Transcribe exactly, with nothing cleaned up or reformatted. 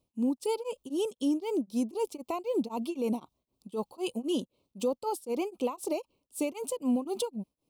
ᱢᱩᱪᱟᱹᱫ ᱨᱮ ᱤᱧ ᱤᱧᱨᱮᱱ ᱜᱤᱫᱽᱨᱟᱹ ᱪᱮᱛᱟᱱ ᱨᱮᱧ ᱨᱟᱹᱜᱤ ᱞᱮᱱᱟ ᱡᱚᱠᱷᱮᱡ ᱩᱱᱤ ᱡᱚᱛᱚ ᱥᱮᱨᱮᱧ ᱠᱞᱟᱥ ᱨᱮ ᱥᱮᱨᱮᱧ ᱥᱮᱫ ᱢᱚᱱᱚᱡᱳᱜ